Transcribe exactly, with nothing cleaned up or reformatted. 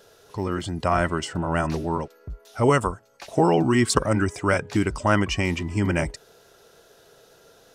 and divers from around the world. However, coral reefs are under threat due to climate change and human activity.